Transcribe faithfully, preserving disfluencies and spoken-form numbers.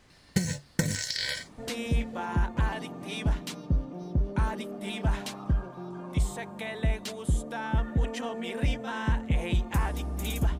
Diva, adictiva, adictiva. Dice que le gusta mucho mi rima, ey, adictiva.